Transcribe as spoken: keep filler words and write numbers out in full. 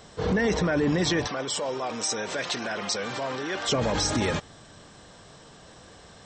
Nə etməli, necə etməli suallarınızı vəkillərimizə ünvanlayıb cavab istəyin.